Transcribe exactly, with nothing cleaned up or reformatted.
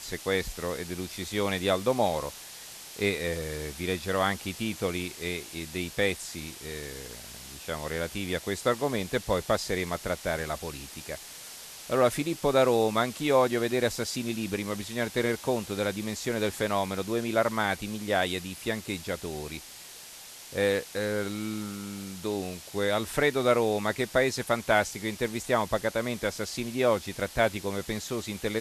sequestro e dell'uccisione di Aldo Moro, e eh, vi leggerò anche i titoli e, e dei pezzi eh, diciamo relativi a questo argomento, e poi passeremo a trattare la politica. Allora, Filippo da Roma: anch'io odio vedere assassini liberi, ma bisogna tener conto della dimensione del fenomeno, duemila armati, migliaia di fiancheggiatori. Eh, eh, dunque, Alfredo da Roma: che paese fantastico, intervistiamo pacatamente assassini di oggi trattati come pensosi intellettuali